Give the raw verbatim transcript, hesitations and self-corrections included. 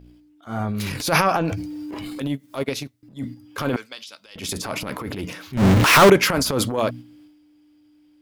Um, so how and and you, I guess you you kind of mentioned that there just to touch on that quickly. Mm. How do transfers work?